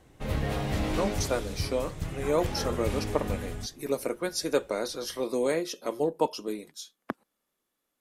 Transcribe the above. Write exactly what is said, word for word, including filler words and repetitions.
No obstant això, no hi ha observadors permanents i la freqüència de pas es redueix a molt pocs veïns.